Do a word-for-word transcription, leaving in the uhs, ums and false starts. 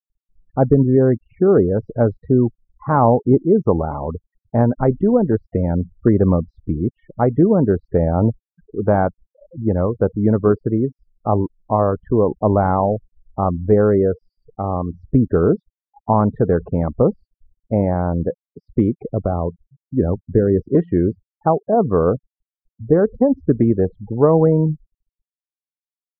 I've been very curious as to how it is allowed. And I do understand freedom of speech. I do understand that, you know, that the universities uh, are to allow um, various um, speakers onto their campus and speak about, you know, various issues. However, there tends to be this growing